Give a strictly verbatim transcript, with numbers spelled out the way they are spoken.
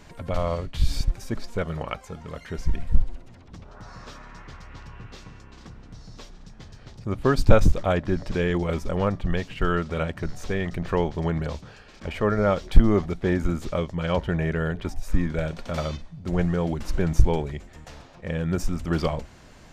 about sixty-seven watts of electricity. So the first test I did today was I wanted to make sure that I could stay in control of the windmill. I shorted out two of the phases of my alternator just to see that um, the windmill would spin slowly, and this is the result.